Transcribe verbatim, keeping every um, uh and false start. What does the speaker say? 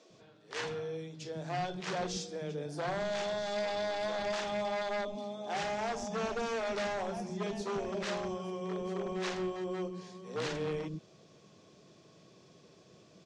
ای که هر گشت رضام از دل راضی تو، ای